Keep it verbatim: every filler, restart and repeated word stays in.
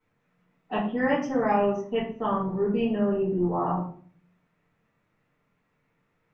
Akira Taro's hit song Ruby No You Be Wild.